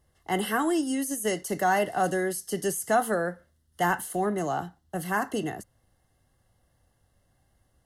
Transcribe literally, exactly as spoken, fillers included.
and how he uses it to guide others to discover that formula of happiness.